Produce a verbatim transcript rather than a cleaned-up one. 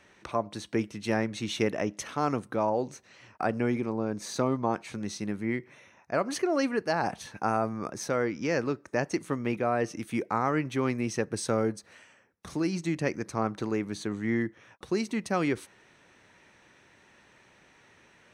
Pumped to speak to James. He shared a ton of gold. I know you're going to learn so much from this interview. And I'm just going to leave it at that. Um, so, yeah, look, that's it from me, guys. If you are enjoying these episodes, please do take the time to leave us a review. Please do tell your